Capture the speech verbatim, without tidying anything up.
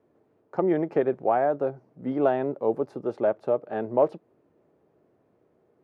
communicated via the V LAN over to this laptop and multiple